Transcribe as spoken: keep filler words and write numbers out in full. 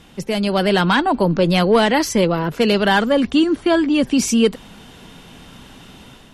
Este año va de la mano con Peñaguara, se va a celebrar del quince al diecisiete.